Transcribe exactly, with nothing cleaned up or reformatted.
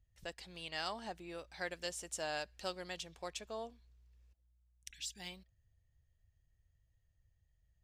the Camino. Have you heard of this? It's a pilgrimage in Portugal or Spain.